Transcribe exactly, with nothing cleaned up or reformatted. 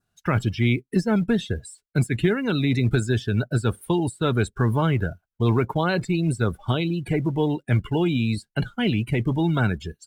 strategy is ambitious, and securing a leading position as a full-service provider will require teams of highly capable employees and highly capable managers.